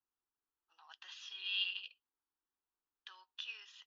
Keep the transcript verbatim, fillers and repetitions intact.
あの私同級生